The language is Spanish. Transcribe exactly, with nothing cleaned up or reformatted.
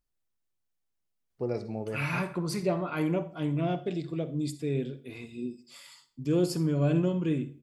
Puedas moverte. Ah, ¿cómo se llama? Hay una, hay una película, mister eh, Dios, se me va el nombre.